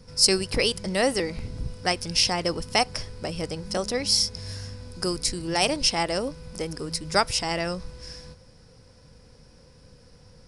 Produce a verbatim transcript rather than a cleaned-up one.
So we create another light and shadow effect by hitting filters, go to light and shadow, then go to drop shadow,